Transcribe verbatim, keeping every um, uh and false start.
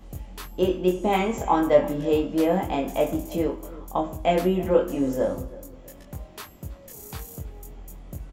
It depends on the behavior and attitude of every road user.